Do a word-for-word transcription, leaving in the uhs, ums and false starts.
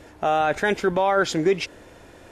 uh, trencher bar, some good